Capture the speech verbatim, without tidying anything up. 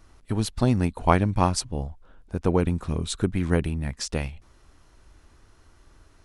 It was plainly quite impossible that the wedding clothes could be ready next day.